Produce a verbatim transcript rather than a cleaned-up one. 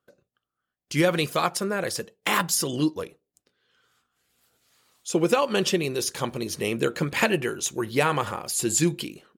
Do you have any thoughts on that? I said, absolutely. So without mentioning this company's name, their competitors were Yamaha, Suzuki,